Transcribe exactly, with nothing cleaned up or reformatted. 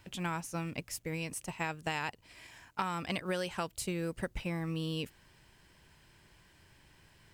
such an awesome experience to have that. Um, and it really helped to prepare me